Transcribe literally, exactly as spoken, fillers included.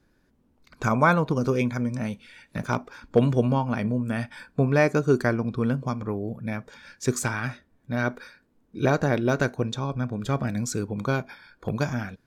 ถามว่าลงทุนกับตัวเองทำยังไงนะครับผมผมมองหลายมุมนะมุมแรกก็คือการลงทุนเรื่องความรู้นะครับศึกษานะครับแล้วแต่แล้วแต่คนชอบนะผมชอบอ่านหนังสือผมก็ผมก็อ่าน